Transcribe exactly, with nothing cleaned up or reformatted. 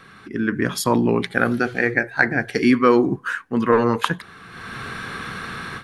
اللي بيحصل له والكلام ده، فهي كانت حاجة كئيبة و- ودراما بشكل